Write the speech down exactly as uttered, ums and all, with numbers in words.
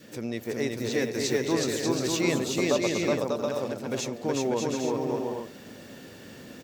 فهمني في اي اتجاه تونس ماشيين باش نكونوا